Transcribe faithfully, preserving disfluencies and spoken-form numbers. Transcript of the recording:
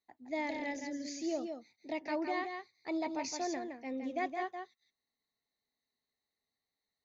de resolució recaurà en la persona candidata